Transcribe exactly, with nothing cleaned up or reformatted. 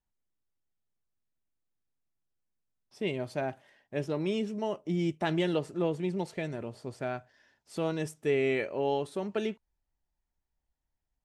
Sí, o sea, es lo mismo y también los, los mismos géneros, o sea, son este, o son películas